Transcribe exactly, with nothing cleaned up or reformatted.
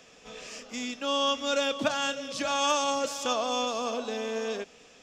این عمر پنجاه ساله